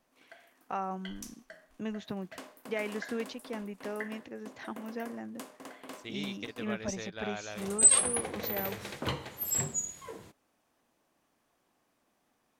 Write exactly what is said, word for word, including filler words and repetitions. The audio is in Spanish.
Am, Me gustó mucho. Ya ahí lo estuve chequeando y todo mientras estábamos hablando. Sí, Y, ¿qué te y me parece parece la, la vista? precioso. O sea, uf,